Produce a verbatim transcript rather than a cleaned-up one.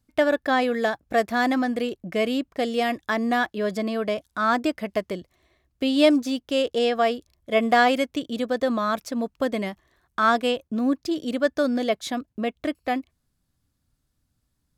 പാവപ്പെട്ടവർക്കായുള്ള പ്രധാനമന്ത്രി ഗരീബ് കല്യാൺ അന്ന യോജനയുടെ ആദ്യഘട്ടത്തിൽ PMGKAY രണ്ടായിരത്തിഇരുപത് March മുപ്പതിന് ആകെ നൂറ്റിഇരുപത്തൊന്ന് ലക്ഷം മെട്രിക് ടൺ